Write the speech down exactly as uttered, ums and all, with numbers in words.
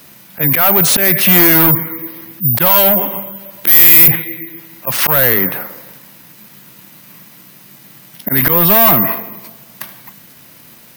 And God would say to you, don't be afraid. And he goes on.